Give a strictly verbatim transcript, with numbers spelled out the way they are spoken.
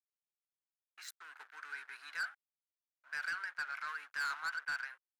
Hiztun kopuruei begira, berrehun eta berrogeita hamargarren